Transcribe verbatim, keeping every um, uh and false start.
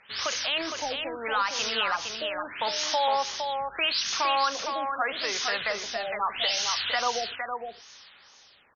Put anything you like in here, like for pork, fish, prawn, even tofu for a vegetarian option. Settle, settle.